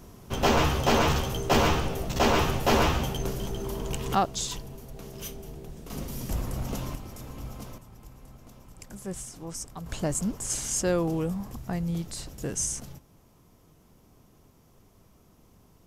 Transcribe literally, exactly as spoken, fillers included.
Ouch. This was unpleasant, so I need this.